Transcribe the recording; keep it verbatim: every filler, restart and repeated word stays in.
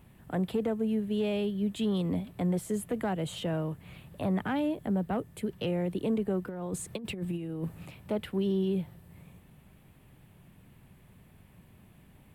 on K W V A Eugene, and this is The Goddess Show, and I am about to air the Indigo Girls interview that we